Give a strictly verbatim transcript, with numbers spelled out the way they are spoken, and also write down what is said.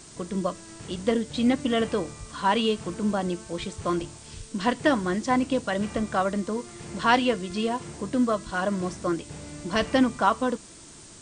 కుటుంబం. ఇద్దరు చిన్నపిల్లలతో భార్యే కుటుంబాన్ని పోషిస్తోంది. భర్త మంచానికే పరిమితం కావడంతో భార్య విజయ కుటుంబ భారం మోస్తోంది. భర్తను కాపాడు